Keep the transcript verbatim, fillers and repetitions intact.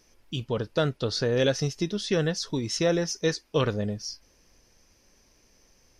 y por tanto sede de las instituciones judiciales es Órdenes.